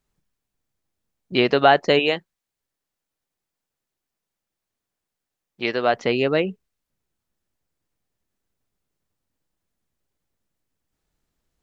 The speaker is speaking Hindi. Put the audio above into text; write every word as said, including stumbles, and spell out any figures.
ये तो बात सही है। ये तो बात सही है भाई।